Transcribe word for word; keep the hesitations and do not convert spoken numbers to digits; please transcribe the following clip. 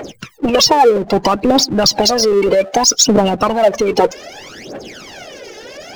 No seran imputables despeses indirectes sobre la part de l'activitat.